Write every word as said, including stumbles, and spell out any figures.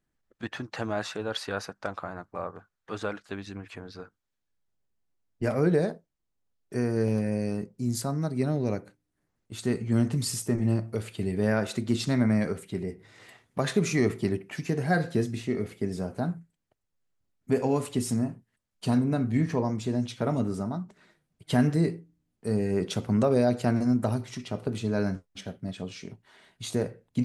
Bütün temel şeyler siyasetten kaynaklı abi. Özellikle bizim ülkemizde. Ya öyle eee, insanlar genel olarak işte yönetim sistemine öfkeli veya işte geçinememeye öfkeli. Başka bir şeye öfkeli. Türkiye'de herkes bir şeye öfkeli zaten. Ve o öfkesini kendinden büyük olan bir şeyden çıkaramadığı zaman kendi eee, çapında veya kendinden daha küçük çapta bir şeylerden çıkartmaya çalışıyor. İşte